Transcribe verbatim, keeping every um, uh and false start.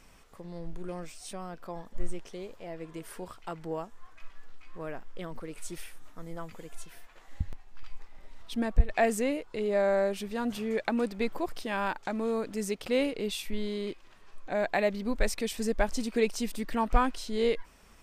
comme on boulange sur un camp des éclés et avec des fours à bois. Voilà, et en collectif, un énorme collectif. Je m'appelle Azé et euh, je viens du hameau de Bécourt, qui est un hameau des éclés, et je suis euh, à la Bibou parce que je faisais partie du collectif du Clampin, qui est